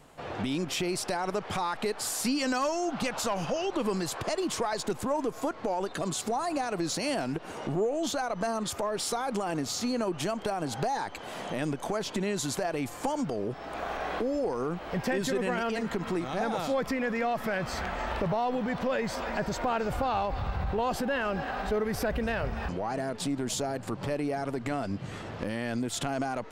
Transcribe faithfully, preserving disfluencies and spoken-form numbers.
Being chased out of the pocket. C and O gets a hold of him as Petty tries to throw the football. It comes flying out of his hand, rolls out of bounds far sideline as C and O jumped on his back. And the question is, is that a fumble or is it an incomplete pass? Number fourteen of the offense. The ball will be placed at the spot of the foul. Loss of down, so it'll be second down. Wideouts either side for Petty out of the gun. And this time out of